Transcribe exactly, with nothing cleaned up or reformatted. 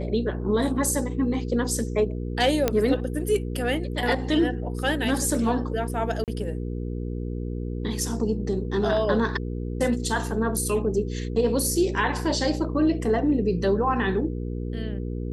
تقريبا. والله انا حاسه ان احنا بنحكي نفس الحاجه. ايوه يا بالظبط، بنت. بس انت كمان انا أنا تقتل مؤخرا عرفت نفس ان هي الموقف. مواضيع صعبه قوي كده. هي صعبه جدا. انا اه انا أنا مش عارفه انها بالصعوبه دي. هي بصي، عارفه شايفه كل الكلام اللي بيتداولوه عن علوم